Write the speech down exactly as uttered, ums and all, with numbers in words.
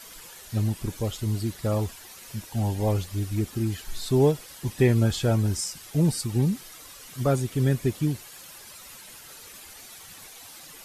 É uma proposta musical com a voz de Beatriz Pessoa. O tema chama-se Um Segundo. Basicamente aquilo